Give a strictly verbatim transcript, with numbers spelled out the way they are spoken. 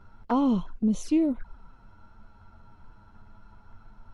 Ah, monsieur!